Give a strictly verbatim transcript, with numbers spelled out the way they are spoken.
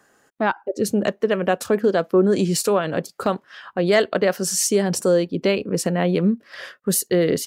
Ja. At det er sådan, at det der med, der er tryghed, der er bundet i historien, og de kom og hjalp, og derfor så siger han stadig i dag, hvis han er hjemme hos øh,